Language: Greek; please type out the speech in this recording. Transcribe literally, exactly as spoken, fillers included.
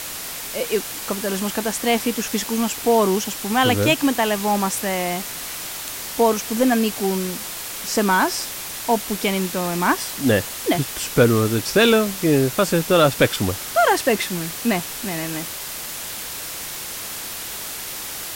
ε, ο καπιταλισμός καταστρέφει τους φυσικούς μας πόρους, ας πούμε, αλλά Βέβαια. και εκμεταλλευόμαστε πόρους που δεν ανήκουν σε εμάς, όπου και αν είναι το εμάς. Ναι, ναι. Τους παίρνουμε εδώ έτσι θέλω και φάσε τώρα ας παίξουμε. Τώρα ας παίξουμε, ναι, ναι, ναι, ναι.